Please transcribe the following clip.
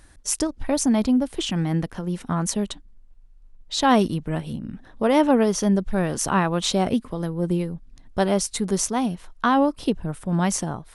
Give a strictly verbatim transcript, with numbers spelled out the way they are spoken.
Still personating the fisherman, the Caliph answered, "Shaykh Ibrahim, whatever is in the purse I will share equally with you, but as to the slave, I will keep her for myself."